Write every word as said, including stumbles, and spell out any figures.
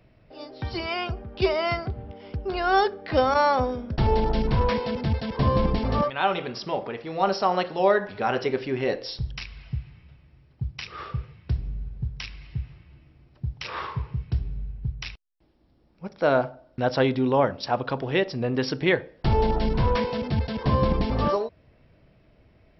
It's sinking your car. I mean, I don't even smoke, but if you want to sound like Lorde, you gotta take a few hits. What the? That's how you do Lorde. Just have a couple hits and then disappear.